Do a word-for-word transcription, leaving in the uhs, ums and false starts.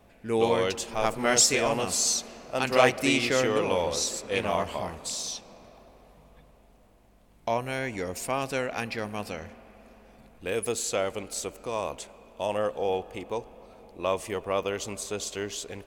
Lord, have mercy on us, and write these your laws in our hearts. Honour your father and your mother. Live as servants of God. Honour all people. Love your brothers and sisters in